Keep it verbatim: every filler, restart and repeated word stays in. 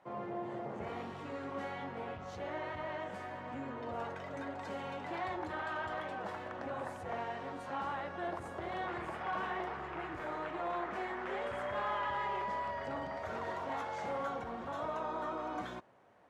Thank you, N H S. You walk through day and night. You're sad and tired, but still inspired. We know you'll win this fight. Don't feel that you're alone.